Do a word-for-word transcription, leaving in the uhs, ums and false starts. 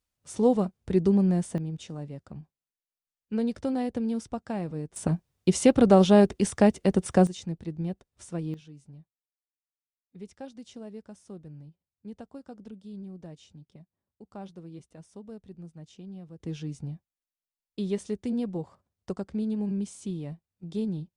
Слово, придуманное самим человеком. Но никто на этом не успокаивается, и все продолжают искать этот сказочный предмет в своей жизни. Ведь каждый человек особенный, не такой, как другие неудачники. У каждого есть особое предназначение в этой жизни. И если ты не Бог, то как минимум мессия, гений,